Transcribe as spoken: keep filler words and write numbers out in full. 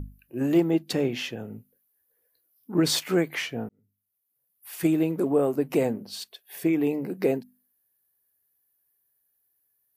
limitation, restriction, feeling the world against, feeling against